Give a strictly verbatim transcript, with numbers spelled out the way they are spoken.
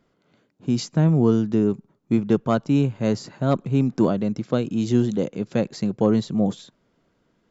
his time will the with the party has helped him to identify issues that affect Singaporeans most